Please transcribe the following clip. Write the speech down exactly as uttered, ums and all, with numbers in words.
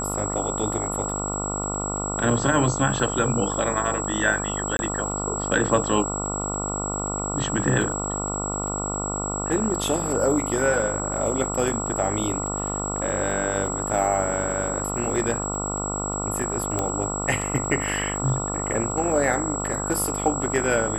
بس انت لو بطلت من فترة. انا بصراحه ما بسمعش افلام مؤخرا عربي، يعني بقالي كام بقالي فتره مش متابع. فيلم اتشهر قوي كده، اقول لك طيب بتاع مين؟ آه بتاع اسمه ايه ده؟ نسيت اسمه والله. كان هو يا عم ك- قصة حب كده